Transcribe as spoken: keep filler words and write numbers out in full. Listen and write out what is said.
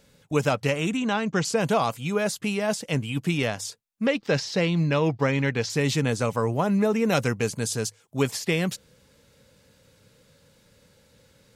with up to eighty-nine percent off U S P S and U P S. Make the same no-brainer decision as over one million other businesses with Stamps.